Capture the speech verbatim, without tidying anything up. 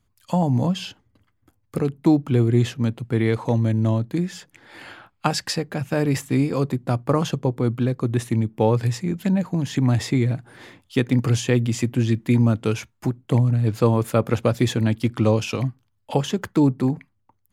Όμως, προτού πλευρίσουμε το περιεχόμενό της, ας ξεκαθαριστεί ότι τα πρόσωπα που εμπλέκονται στην υπόθεση δεν έχουν σημασία για την προσέγγιση του ζητήματος που τώρα εδώ θα προσπαθήσω να κυκλώσω. Ως εκ τούτου,